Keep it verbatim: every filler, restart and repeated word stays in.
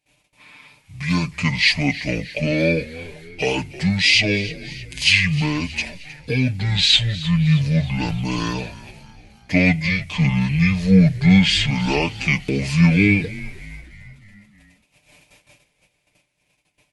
bien qu'elle soit encore à deux cent dix mètres au-dessous du niveau de la mer, tandis que le niveau de ce lac est environ